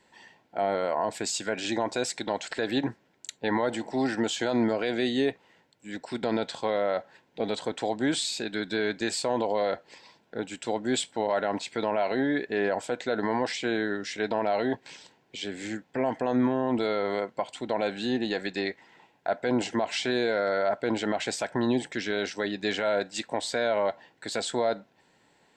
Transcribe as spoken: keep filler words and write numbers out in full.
euh, un festival gigantesque dans toute la ville. Et moi, du coup, je me souviens de me réveiller du coup dans notre euh, dans notre tourbus et de, de descendre euh, du tourbus pour aller un petit peu dans la rue. Et en fait, là, le moment où je suis, je suis allé dans la rue, j'ai vu plein plein de monde euh, partout dans la ville. Il y avait des à peine je marchais, euh, à peine j'ai marché cinq minutes que je, je voyais déjà dix concerts, euh, que ça soit